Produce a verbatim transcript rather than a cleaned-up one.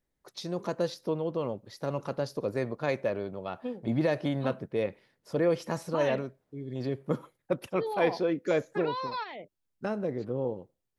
口の形と喉の下の形とか全部書いてあるのがうん。見開きになっあ、てて、それをひたすらはい。やるっていうにじゅっぷんだったの、最初そう。いっかい。すごそうそう。い。なんだけど、